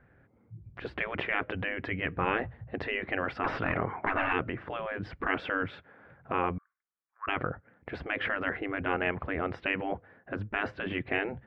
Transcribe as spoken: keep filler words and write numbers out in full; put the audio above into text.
Just do what you have to do to get by until you can resuscitate them, whether that be fluids, pressors, um, whatever. Just make sure they're hemodynamically unstable as best as you can